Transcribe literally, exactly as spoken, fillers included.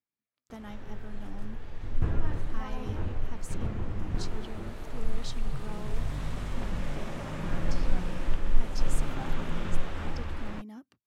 than I've ever known. I have seen my children flourish and grow, and they have not had to suffer the things that I did growing up.